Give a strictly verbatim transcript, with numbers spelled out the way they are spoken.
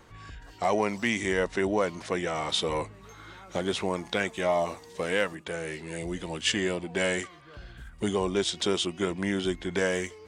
I wouldn't be here if it wasn't for y'all. So I just want to thank y'all for everything, man. We gonna chill today. We gonna listen to some good music today.